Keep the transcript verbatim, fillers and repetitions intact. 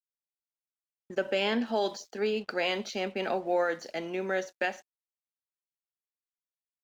The band holds three Grand Champion awards and numerous Best